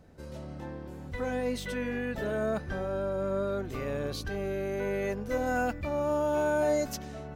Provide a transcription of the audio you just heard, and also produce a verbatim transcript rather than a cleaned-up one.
Praise to the holiest in the heights,